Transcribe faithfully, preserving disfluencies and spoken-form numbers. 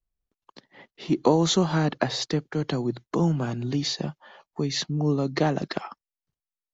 He also had a stepdaughter with Bowman, Lisa Weissmuller Gallagher.